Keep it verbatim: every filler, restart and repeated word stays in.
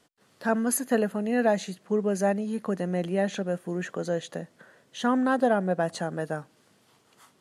تماس تلفنی رشیدپور با زنی که کد ملی‌اش را به فروش گذاشته. شام ندارم به بچم بدم.